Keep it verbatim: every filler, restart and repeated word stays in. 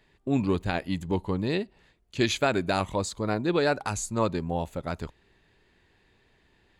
اون رو تایید بکنه، کشور درخواست کننده باید اسناد موافقت